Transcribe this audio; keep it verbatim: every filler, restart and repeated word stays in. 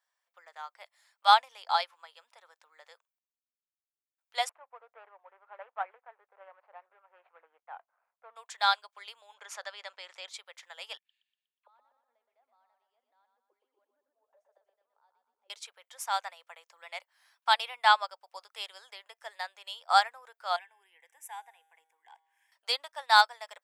உள்ளதாக வானிலை ஆய்வு மையம் தெரிவித்துள்ளது. பிளஸ் டூ பொதுத் தேர்வு முடிவுகளை பள்ளிக் கல்வித்துறை அமைச்சர் அன்பில் மகேஷ் வெளியிட்டார். தொன்னூற்று நான்கு புள்ளி மூன்று சதவீதம் பேர் தேர்ச்சி பெற்ற நிலையில் தேர்ச்சி பெற்று சாதனை படைத்துள்ளனர். பனிரெண்டாம் வகுப்பு பொதுத் தேர்வில் திண்டுக்கல் நந்தினி அறுநூறுக்கு அறுநூறு எடுத்து சாதனை படைத்துள்ளார். திண்டுக்கல் நாகல் நகர்